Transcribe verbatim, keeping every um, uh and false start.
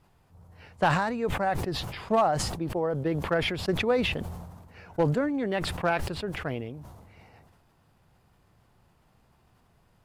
So how do you practice trust before a big pressure situation? Well, during your next practice or training,